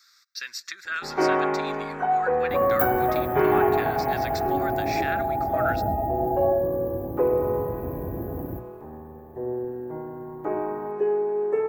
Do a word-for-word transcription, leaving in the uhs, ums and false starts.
Since two thousand seventeen, the award-winning Dark Poutine podcast has explored the shadowy corners